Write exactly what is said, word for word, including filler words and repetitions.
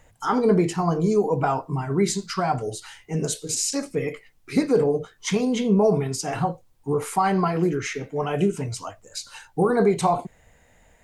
I'm going to be telling you about my recent travels and the specific, pivotal, changing moments that help refine my leadership when I do things like this. We're going to be talking